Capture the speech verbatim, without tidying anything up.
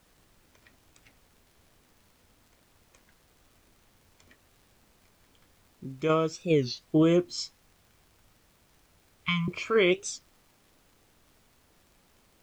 does his flips and tricks